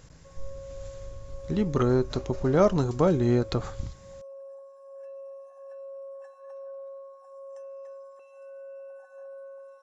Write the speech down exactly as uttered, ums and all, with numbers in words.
либретто популярных балетов